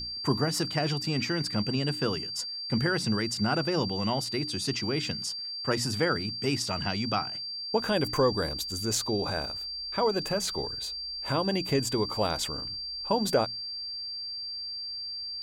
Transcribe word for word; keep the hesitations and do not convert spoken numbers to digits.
Progressive Casualty Insurance Company and Affiliates. Comparison rates not available in all states or situations. Prices vary based on how you buy. What kind of programs does this school have? How are the test scores? How many kids do a classroom? Homes dot com